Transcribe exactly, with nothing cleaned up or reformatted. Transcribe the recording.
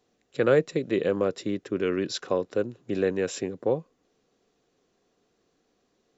can I take the M R T to the Ritz Carlton Millenia Singapore